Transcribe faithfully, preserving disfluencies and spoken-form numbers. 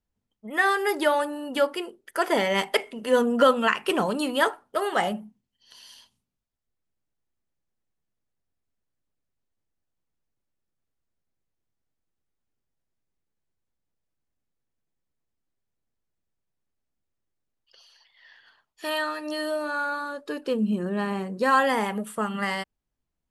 nó nó vô vô cái có thể là ít gần gần lại cái nỗi nhiều nhất, đúng không bạn? Theo như ờ, tôi tìm hiểu là do là một phần là